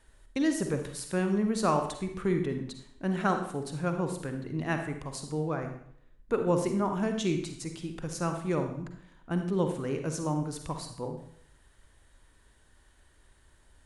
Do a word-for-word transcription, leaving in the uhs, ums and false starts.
Elizabeth was firmly resolved to be prudent and helpful to her husband in every possible way, but was it not her duty to keep herself young and lovely as long as possible?